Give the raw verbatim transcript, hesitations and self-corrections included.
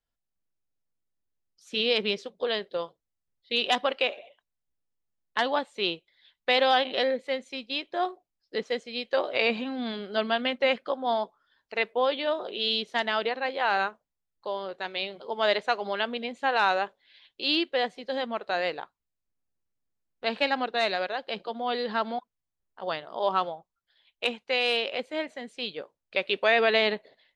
Sí, es bien suculento. Sí, es porque algo así. Pero el, el sencillito, el sencillito es un- normalmente es como repollo y zanahoria rallada, con, también como aderezada como una mini ensalada y pedacitos de mortadela. Es que es la mortadela, ¿verdad? Que es como el jamón, ah, bueno, o jamón. Este, ese es el sencillo, que aquí puede valer.